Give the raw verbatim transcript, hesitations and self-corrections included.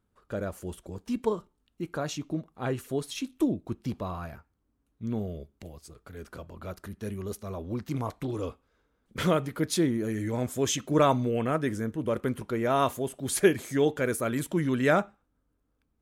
care a fost cu o tipă, e ca și cum ai fost și tu cu tipa aia. Nu pot să cred că a băgat criteriul ăsta la ultima tură. Adică ce, eu am fost și cu Ramona, de exemplu, doar pentru că ea a fost cu Sergio care s-a lins cu Iulia?